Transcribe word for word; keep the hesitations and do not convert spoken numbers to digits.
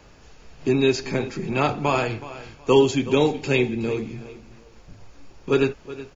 in this country, not by those who don't claim to know you, but